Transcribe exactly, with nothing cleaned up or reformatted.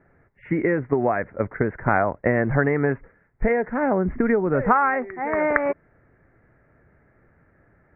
She is the wife of Chris Kyle, and her name is Taya Kyle in studio with us. Hi. Hey.